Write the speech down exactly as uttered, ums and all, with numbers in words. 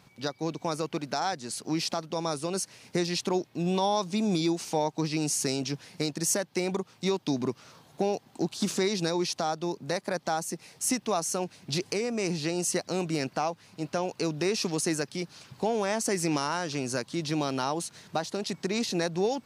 De acordo com as autoridades, o estado do Amazonas registrou nove mil focos de incêndio entre setembro e outubro, com o que fez, né, o estado decretasse situação de emergência ambiental. Então eu deixo vocês aqui com essas imagens aqui de Manaus, bastante triste, né, do outro